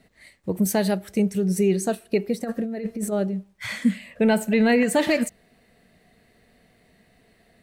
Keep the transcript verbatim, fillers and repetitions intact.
Vou começar já por te introduzir. Sabes porquê? Porque este é o primeiro episódio. O nosso primeiro... Sabes como é que...